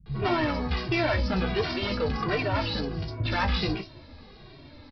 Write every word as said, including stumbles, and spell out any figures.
Here are some of this vehicle's great options. Traction